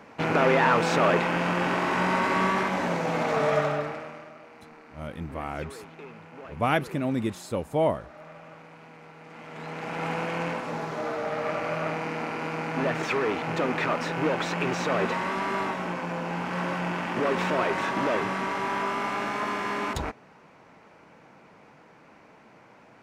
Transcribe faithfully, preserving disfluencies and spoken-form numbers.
Barrier outside. Uh, in vibes. Vibes can only get you so far. Left three, don't cut. Rocks inside. Right five, low.